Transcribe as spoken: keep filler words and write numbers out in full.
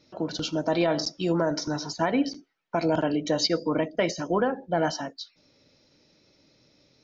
recursos materials i humans necessaris per la realització correcta i segura de l'assaig.